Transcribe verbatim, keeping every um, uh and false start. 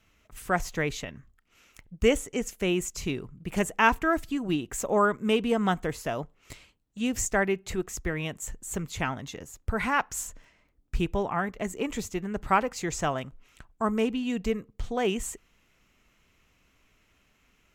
frustration. This is phase two, because after a few weeks or maybe a month or so, you've started to experience some challenges. Perhaps people aren't as interested in the products you're selling, or maybe you didn't place